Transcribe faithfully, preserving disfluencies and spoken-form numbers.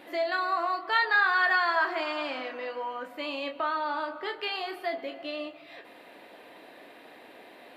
फैसलों का नारा है मैं वो से पाक के सदके।